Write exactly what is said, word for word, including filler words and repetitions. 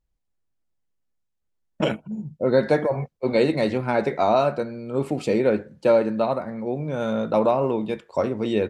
Ok, chắc con tôi nghĩ ngày số hai chắc ở trên núi Phú Sĩ rồi chơi trên đó rồi ăn uống ờ, đâu đó luôn chứ khỏi phải về